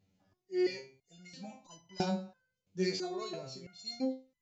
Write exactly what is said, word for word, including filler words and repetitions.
eh, el mismo al plan de desarrollo. Así lo hicimos